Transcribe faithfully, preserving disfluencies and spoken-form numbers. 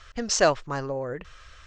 Himself, my lord.